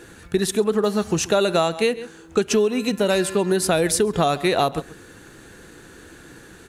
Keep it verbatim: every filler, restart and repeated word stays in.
फिर इसके ऊपर थोड़ा सा खुश्का लगा के कचौरी की तरह इसको हमने साइड से उठा के आप